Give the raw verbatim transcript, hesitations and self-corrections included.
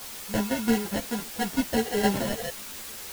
ยังไม่ดีครับคุณคิดไปเองนะ